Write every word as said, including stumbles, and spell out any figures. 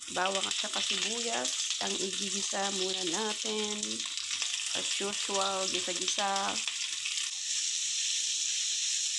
bawang at saka sibuyas. Ang igigisa muna natin. As usual, gisa-gisa.